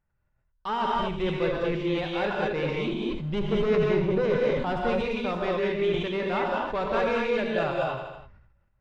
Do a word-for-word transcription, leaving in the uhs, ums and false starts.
हाथी दे बच्चे दियां हरकतें ही दिखदे दिखदे असेंगी समय दे बीतने दा पता गै नहीं लग्गा।